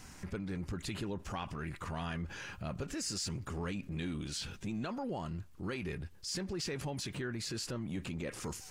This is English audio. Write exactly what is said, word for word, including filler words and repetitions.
happened in particular property crime, uh, but this is some great news. The number one rated Simply Safe home security system you can get for